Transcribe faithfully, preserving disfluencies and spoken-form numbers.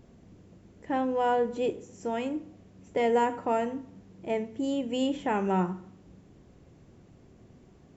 Kanwaljit Soin Stella Kon and P V Sharma